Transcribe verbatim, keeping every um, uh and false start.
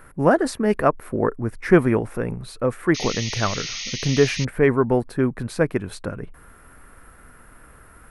Let us make up for it with trivial things of frequent encounter, a condition favorable to consecutive study.